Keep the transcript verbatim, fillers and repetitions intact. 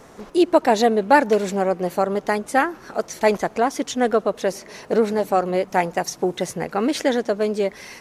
I pokażemy bardzo różnorodne formy tańca, od tańca klasycznego poprzez różne formy tańca współczesnego. Myślę, że to będzie